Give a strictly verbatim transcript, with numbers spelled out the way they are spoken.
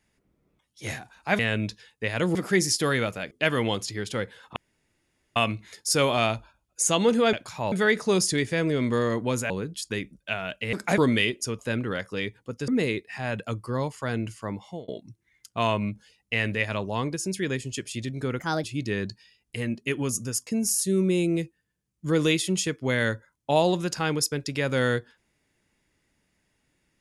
Yeah. I've, and they had a, a crazy story about that. Everyone wants to hear a story. Um, so uh, someone who I called very close to, a family member, was at college. They, uh, I have a roommate, so it's them directly. But this roommate had a girlfriend from home. Um, and they had a long distance relationship. She didn't go to college. He did. And it was this consuming relationship where all of the time was spent together.